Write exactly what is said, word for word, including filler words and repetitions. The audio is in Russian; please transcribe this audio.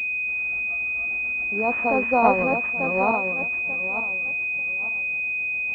Я сказала, я сказала, я сказала.